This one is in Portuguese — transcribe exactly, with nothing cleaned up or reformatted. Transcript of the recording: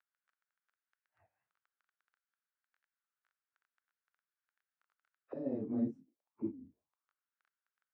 É, mas.